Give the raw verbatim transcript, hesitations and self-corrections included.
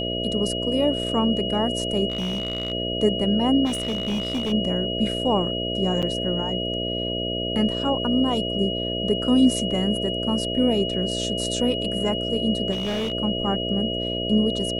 It was clear from the guard's statement that the man must have been hidden there before the others arrived, and how unlikely the coincidence that conspirators should stray exactly into the very compartment in which a